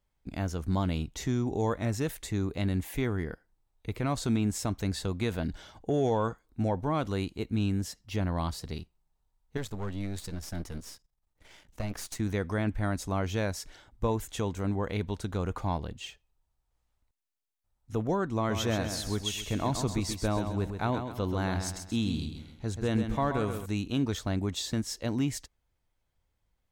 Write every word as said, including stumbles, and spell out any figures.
as of money, to or as if to an inferior. It can also mean something so given, or, more broadly, it means generosity. Here's the word used in a sentence. Thanks to their grandparents' largesse, both children were able to go to college. The word largesse, which can also be spelled without the last E, has been part of the English language since at least